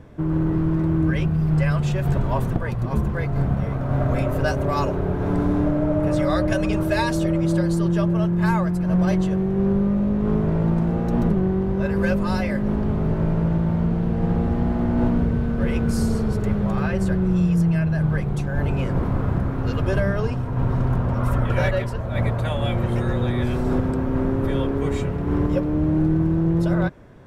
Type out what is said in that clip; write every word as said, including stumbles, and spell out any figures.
Brake, downshift, come off the brake, off the brake. There you go. Wait for that throttle. Because you are coming in faster, and if you start still jumping on power, it's going to bite you. Let it rev higher. Brakes, stay wide, start easing out of that brake, turning in. A little bit early. Through yeah, that I exit. Could, I could tell that was early and feel it pushing. Yep. It's alright.